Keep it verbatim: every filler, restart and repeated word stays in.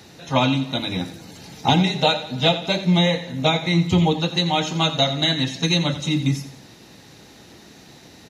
trolley कनगे आणि जब तक मैं दाके इंचो मुद्दत माशुमा दरने निश्तगे मर्ची बीस